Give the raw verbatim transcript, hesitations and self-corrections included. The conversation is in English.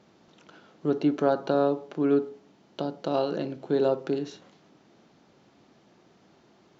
Roti Prata Pulut Tatal and Kueh Lapis